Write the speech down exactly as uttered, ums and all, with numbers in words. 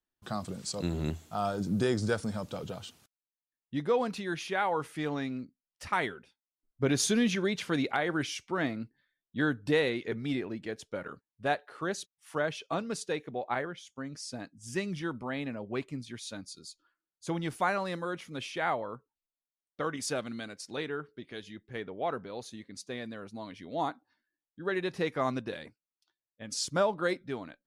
confident. So mm-hmm. uh, Diggs definitely helped out Josh. You go into your shower feeling tired, but as soon as you reach for the Irish Spring, your day immediately gets better. That crisp, fresh, unmistakable Irish Spring scent zings your brain and awakens your senses. So when you finally emerge from the shower, thirty-seven minutes later, because you pay the water bill so you can stay in there as long as you want, you're ready to take on the day and smell great doing it.